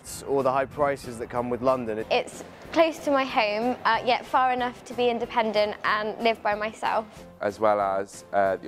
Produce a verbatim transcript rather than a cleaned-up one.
or the high prices that come with London? It's close to my home, uh, yet far enough to be independent and live by myself. As well as uh, the